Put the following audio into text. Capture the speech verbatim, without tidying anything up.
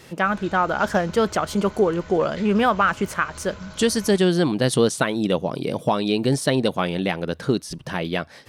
你刚刚提到的啊，可能就侥幸就过了就过了，你没有办法去查证。就是这就是我们在说的善意的谎言，谎言跟善意的谎言两个的特质不太一样。